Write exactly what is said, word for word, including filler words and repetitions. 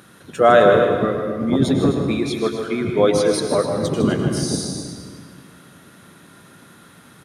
Trio were a musical piece for three voices or instruments.